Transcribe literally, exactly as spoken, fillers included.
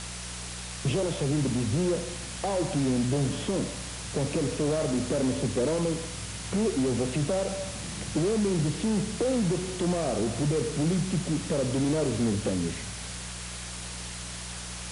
Jonas Savimbi dizia, alto e em bom som, com aquele seu ar de eterno super-homem, que, e eu vou citar, o homem de sim tem de tomar o poder político para dominar os montanhos.